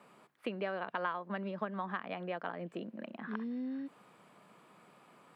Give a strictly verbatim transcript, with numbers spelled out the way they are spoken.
สิ่งเดียวกับเรามันมีคนมองหาอย่างเดียวกับเราจริงๆอะไรอย่างเงี้ยค่ะ